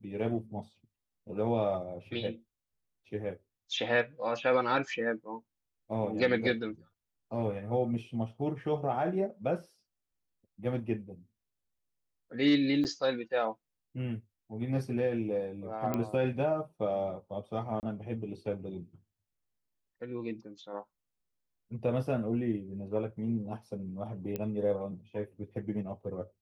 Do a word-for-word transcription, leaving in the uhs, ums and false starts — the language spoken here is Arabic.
بيرابوا في مصر، اللي هو شهاب. مين؟ شهاب. شهاب، اه شهاب، انا عارف شهاب، اه اه يعني جامد ده. جدا. اه يعني هو مش مشهور شهرة عالية بس جامد جدا. ليه ليه الستايل بتاعه. امم ودي الناس اللي هي اللي اللي بتحب آه، الستايل ده ف... فبصراحة أنا بحب الستايل ده جدا. حلو جدا بصراحة. أنت مثلا قول لي بالنسبة لك مين أحسن واحد بيغني راب، أو أنت شايف بتحب مين أكتر واحد؟